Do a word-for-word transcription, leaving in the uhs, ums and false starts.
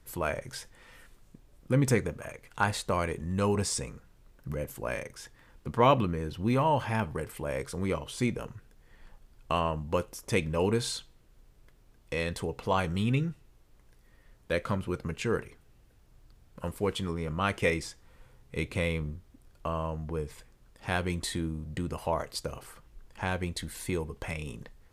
flags. Let me take that back. I started noticing red flags. The problem is we all have red flags and we all see them. Um, but to take notice and to apply meaning, that comes with maturity. Unfortunately, in my case, it came um, with having to do the hard stuff, having to feel the pain